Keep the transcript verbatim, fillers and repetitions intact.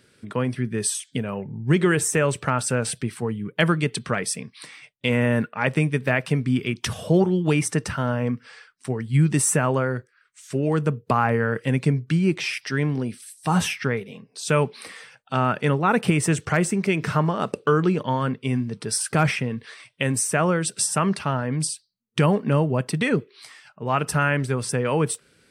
going through this, you know, rigorous sales process before you ever get to pricing. And I think that that can be a total waste of time for you, the seller, for the buyer, and it can be extremely frustrating. So uh, in a lot of cases, pricing can come up early on in the discussion, and sellers sometimes don't know what to do. A lot of times they'll say, oh, it's